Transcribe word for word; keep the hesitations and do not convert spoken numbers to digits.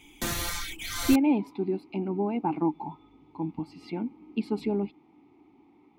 Tiene estudios en oboe barroco, composición y sociología.